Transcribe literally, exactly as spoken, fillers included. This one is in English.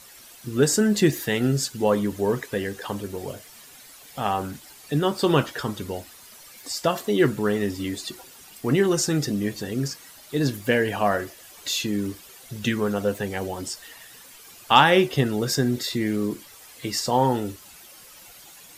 listen to things while you work that you're comfortable with. Um, and not so much comfortable. Stuff that your brain is used to. When you're listening to new things, it is very hard to do another thing at once. I can listen to a song